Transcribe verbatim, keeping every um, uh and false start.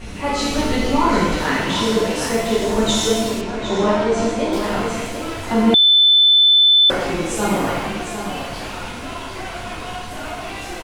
Had she lived in modern times, she would have expected a question, what is his income? A man in sunlight.